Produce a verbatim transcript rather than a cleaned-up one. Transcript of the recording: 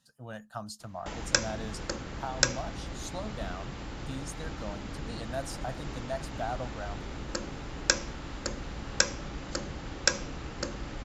when it comes to markets, and that is how much slowdown is there going to be. And that's, I think, the next battleground